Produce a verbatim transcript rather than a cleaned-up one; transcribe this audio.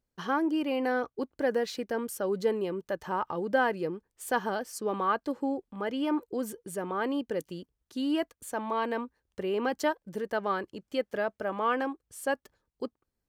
जहाङ्गीरेण उत्प्रदर्शितं सौजन्यं तथा औदार्यं, सः स्वमातुः मरियम् उज़् ज़मानी प्रति कियत् सम्मानं प्रेम च धृतवान् इत्यत्र प्रमाणं सत् उत्पद्यते।